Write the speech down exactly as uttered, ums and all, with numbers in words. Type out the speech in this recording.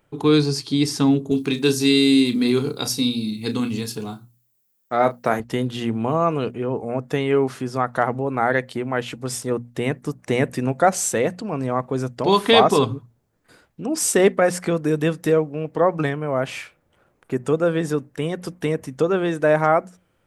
Coisas que são compridas e meio assim, redondinhas, sei lá. Ah, tá, entendi. Mano, eu ontem eu fiz uma carbonara aqui, mas tipo assim, eu tento, tento e nunca acerto, mano. E é uma coisa tão Por quê, pô? fácil. Não sei, parece que eu de- eu devo ter algum problema, eu acho. Porque toda vez eu tento, tento e toda vez dá errado.